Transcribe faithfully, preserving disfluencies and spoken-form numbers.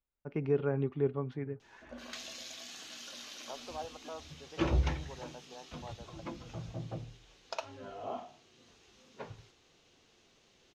आके गिर रहा है न्यूक्लियर बम सीधे। अब तो भाई मतलब जैसे कि बोल रहा था कि यार